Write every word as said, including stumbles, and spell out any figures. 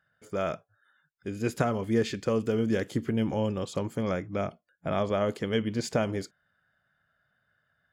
that it's this time of year she tells them if they are keeping him on or something like that. And I was like, okay, maybe this time he's